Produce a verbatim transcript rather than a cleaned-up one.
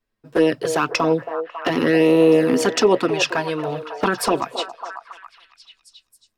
by zaczął, e, zaczęło to mieszkanie mu pracować.